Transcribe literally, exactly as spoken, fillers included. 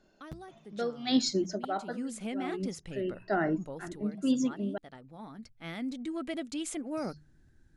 I like the Both nations have rapidly use him and his paper, ties both and to earn some money that I want and do a bit of decent work.